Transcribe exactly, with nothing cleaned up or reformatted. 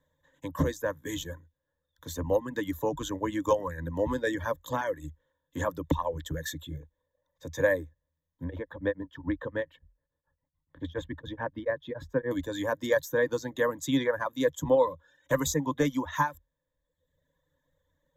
Increase that vision. Because the moment that you focus on where you're going and the moment that you have clarity, you have the power to execute. So today, make a commitment to recommit. Because just because you had the edge yesterday or because you had the edge today doesn't guarantee you're going to have the edge tomorrow. Every single day you have